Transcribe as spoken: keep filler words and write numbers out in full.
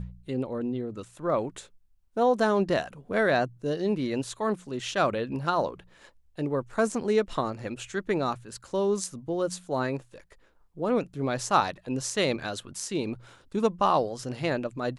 in or near the throat, fell down dead, whereat the Indians scornfully shouted and hallowed, and were presently upon him, stripping off his clothes, the bullets flying thick. One went through my side, and the same, as would seem, through the bowels and hand of my